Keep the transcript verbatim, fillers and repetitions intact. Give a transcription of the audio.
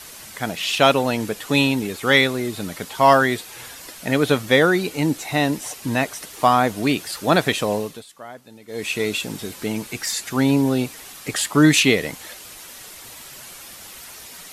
kind of shuttling between the Israelis and the Qataris. And it was a very intense next five weeks. One official described the negotiations as being extremely excruciating.